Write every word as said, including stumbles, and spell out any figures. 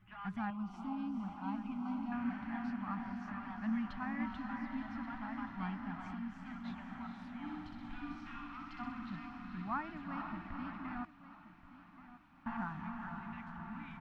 As I was saying, when I can lay down the post office and retire to the sweets of private life and see such sweet, intelligent, wide awake, and patriotic time.